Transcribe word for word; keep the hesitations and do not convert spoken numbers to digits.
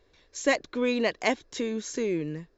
Set green at F two soon.